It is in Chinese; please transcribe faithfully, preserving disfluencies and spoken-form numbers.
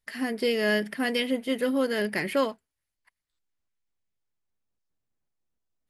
看这个看完电视剧之后的感受。